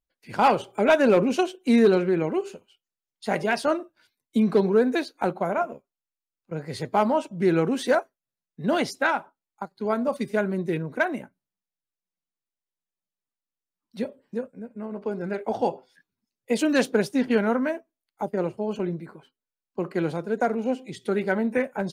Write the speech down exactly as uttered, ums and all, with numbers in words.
Fijaos, habla de los rusos y de los bielorrusos. O sea, ya son incongruentes al cuadrado. Porque que sepamos, Bielorrusia no está actuando oficialmente en Ucrania. Yo, yo no, no puedo entender. Ojo, es un desprestigio enorme hacia los Juegos Olímpicos, porque los atletas rusos históricamente han